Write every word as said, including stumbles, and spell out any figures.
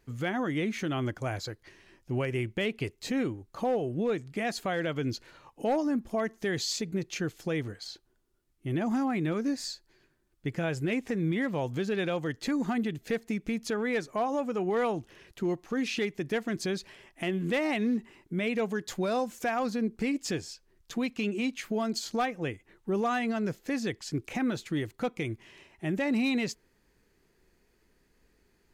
variation on the classic. The way they bake it, too. Coal, wood, gas-fired ovens all impart their signature flavors. You know how I know this? Because Nathan Myhrvold visited over two hundred fifty pizzerias all over the world to appreciate the differences and then made over twelve thousand pizzas, tweaking each one slightly, relying on the physics and chemistry of cooking. And then he and his